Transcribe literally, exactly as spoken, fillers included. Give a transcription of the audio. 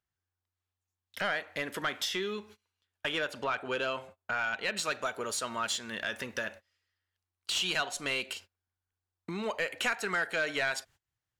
All right, and for my two, I gave that to Black Widow. Uh, yeah, I just like Black Widow so much, and I think that she helps make more Captain America. Yes,